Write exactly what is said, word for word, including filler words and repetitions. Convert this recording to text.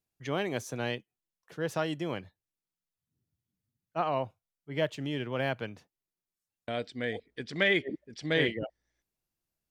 joining us tonight. Chris, how you doing? Uh-oh, we got you muted. What happened? Uh, it's me. It's me. It's me.